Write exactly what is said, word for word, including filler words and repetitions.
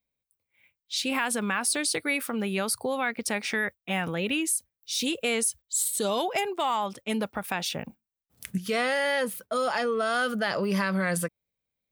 She has a master's degree from the Yale School of Architecture. And ladies, she is so involved in the profession. Yes. Oh, I love that we have her as a